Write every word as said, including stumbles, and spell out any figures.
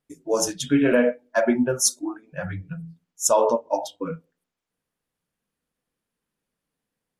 was educated at Abingdon School in Abingdon, south of Oxford.